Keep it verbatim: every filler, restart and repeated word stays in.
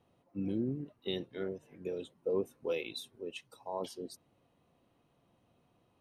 Moon and Earth goes both ways, which causes